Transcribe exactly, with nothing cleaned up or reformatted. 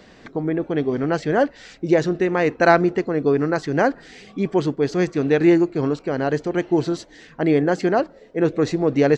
Convenio con el gobierno nacional y ya es un tema de trámite con el gobierno nacional y por supuesto gestión de riesgo, que son los que van a dar estos recursos a nivel nacional. En los próximos días les